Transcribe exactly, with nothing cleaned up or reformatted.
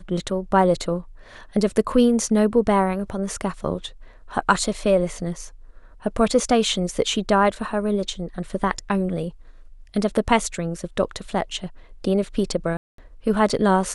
little by little, and of the Queen's noble bearing upon the scaffold, her utter fearlessness, her protestations that she died for her religion and for that only, and of the pesterings of Doctor Fletcher, Dean of Peterborough, who had at last